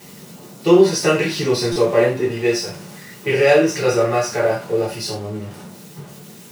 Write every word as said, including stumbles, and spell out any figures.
Todos están rígidos en su aparente viveza, irreales tras la máscara o la fisonomía.